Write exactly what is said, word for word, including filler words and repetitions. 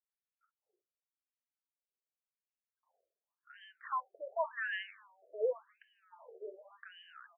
后来我我